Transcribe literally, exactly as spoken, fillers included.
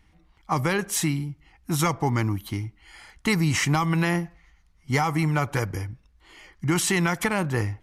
A velcí zapomenuti. Ty víš na mne, já vím na tebe. Kdo si nakrade